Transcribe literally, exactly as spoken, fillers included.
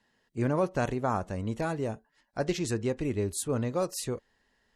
e una volta arrivata in Italia ha deciso di aprire il suo negozio